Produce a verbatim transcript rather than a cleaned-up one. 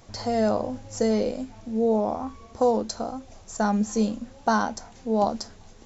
till they were put something but what